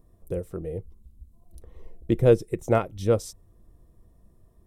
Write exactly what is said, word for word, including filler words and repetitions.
there for me, because it's not just